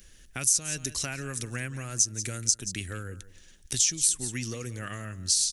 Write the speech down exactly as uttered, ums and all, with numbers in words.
Outside, the clatter of the ramrods and the guns could be heard. The troops were reloading their arms.